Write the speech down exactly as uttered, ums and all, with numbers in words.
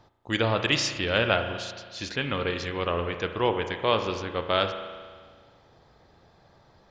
Kui tahad riski ja elevust, siis lennureisi korral võite proovida kaaslasega pääseda